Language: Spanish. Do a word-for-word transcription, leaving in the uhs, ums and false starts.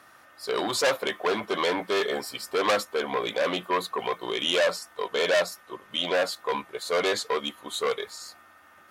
Se usa frecuentemente en sistemas termodinámicos como tuberías, toberas, turbinas, compresores o difusores.